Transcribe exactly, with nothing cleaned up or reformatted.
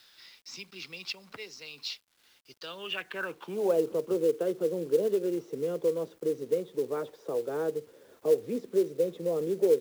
simplesmente é um presente. Então eu já quero aqui, Wellington, aproveitar e fazer um grande agradecimento ao nosso presidente do Vasco Salgado, ao vice-presidente, meu amigo